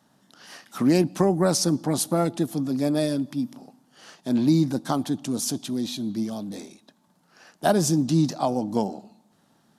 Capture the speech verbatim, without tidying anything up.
create progress and prosperity for the Ghanaian people, and lead the country to a situation beyond aid. That is indeed our goal.